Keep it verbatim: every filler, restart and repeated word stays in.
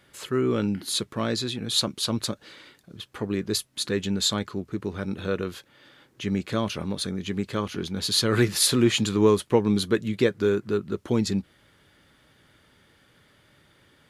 through and surprises. You know, some sometimes it was probably at this stage in the cycle people hadn't heard of Jimmy Carter. I'm not saying that Jimmy Carter is necessarily the solution to the world's problems, but you get the the, the point in.